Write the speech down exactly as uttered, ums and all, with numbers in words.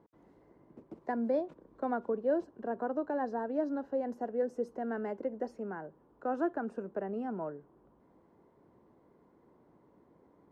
També, com a curiós, recordo que les àvies no feien servir el sistema mètric decimal, cosa que em sorprenia molt.